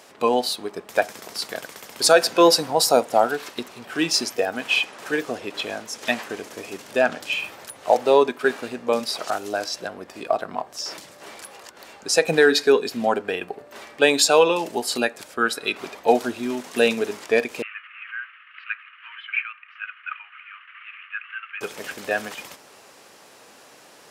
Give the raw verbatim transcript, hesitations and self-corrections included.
pulse with the tactical scatter. Besides pulsing hostile target, it increases damage, critical hit chance and critical hit damage, although the critical hit bonus are less than with the other mods. The secondary skill is more debatable. Playing solo, we'll select the first aid with overheal, playing with a dedicated healer, selecting booster shot instead of the overheal, giving that little bit of extra damage.